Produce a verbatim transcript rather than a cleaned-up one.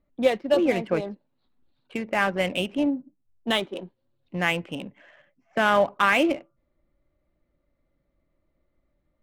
Yeah, twenty nineteen. twenty eighteen? nineteen. nineteen. So I